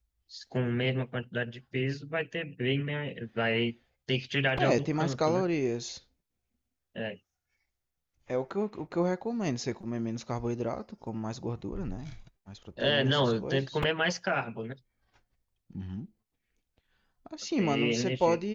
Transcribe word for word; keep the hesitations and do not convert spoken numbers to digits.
com a mesma quantidade de peso, vai ter bem, me- vai ter que tirar de É, algum tem mais canto, né? calorias. É, É o que eu, o que eu recomendo, você comer menos carboidrato, como mais gordura, né? Mais é, proteína, não, essas eu tento coisas. comer mais carbo, né? Uhum. Pra Assim, ter mano, você energia. pode